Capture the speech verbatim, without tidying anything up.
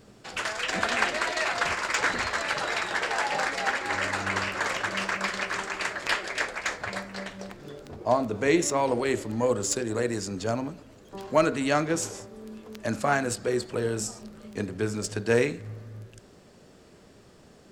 On the bass, all the way from Motor City, ladies and gentlemen, one of the youngest and finest bass players in the business today,